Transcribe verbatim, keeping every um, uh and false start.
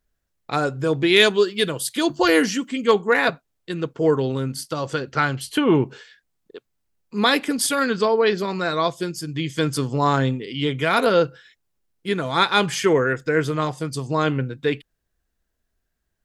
Uh, they'll be able, you know, skill players you can go grab in the portal and stuff at times too. My concern is always on that offense and defensive line. You gotta, you know, I, I'm sure if there's an offensive lineman that they